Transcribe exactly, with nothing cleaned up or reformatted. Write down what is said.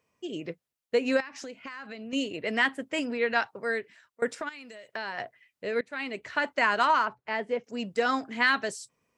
need, that you actually have a need. And that's the thing. We are not, we're, we're trying to, uh, we're trying to cut that off as if we don't have a